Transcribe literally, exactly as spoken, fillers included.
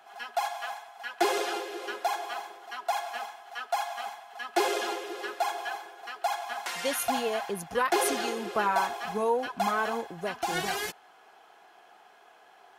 This here is brought to you by Role Model Records.